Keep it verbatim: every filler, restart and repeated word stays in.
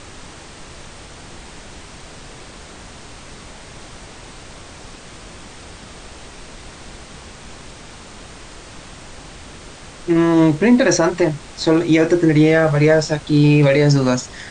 Mm, pero interesante. Sol- y ahorita tendría varias aquí, varias dudas.